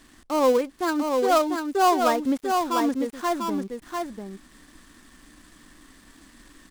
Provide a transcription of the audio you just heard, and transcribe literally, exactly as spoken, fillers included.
Oh, it sounds oh, so, it sounds so, so like Missus So Thomas's, like Missus husband. Thomas's husband.